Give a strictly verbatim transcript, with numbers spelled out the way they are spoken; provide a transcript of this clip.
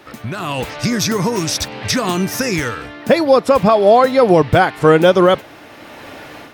Now, here's your host, John Thayer. Hey, what's up? How are you? We're back for another episode.